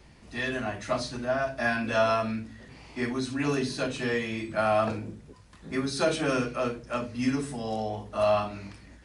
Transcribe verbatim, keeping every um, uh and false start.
Did, and I trusted that, and um, it was really such a, um, it was such a, a, a beautiful, um,